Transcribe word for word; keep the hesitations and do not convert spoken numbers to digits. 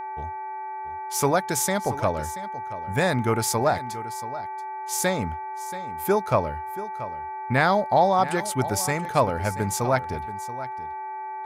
Select a sample color. Then go to Select. Same. Fill color. Now all objects with the same color have been selected.